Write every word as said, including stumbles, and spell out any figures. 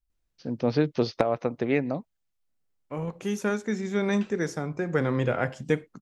Entonces, pues está bastante bien, ¿no? Ok, sabes que sí suena interesante. Bueno, mira, aquí te,